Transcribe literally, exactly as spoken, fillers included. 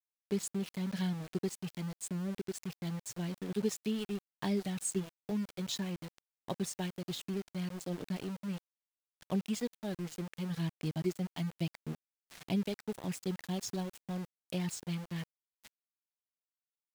Du bist nicht dein Drama, du bist nicht deine Zahl, du bist nicht deine Zweifel, du bist die, die all das sieht und entscheidet, ob es weiter gespielt werden soll oder eben nicht. Und diese Folgen sind kein Ratgeber, die sind ein Weckruf. Ein Weckruf aus dem Kreislauf von erst wenn dann.